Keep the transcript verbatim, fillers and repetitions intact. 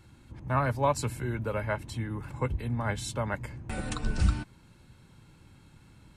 Now I have lots of food that I have to put in my stomach.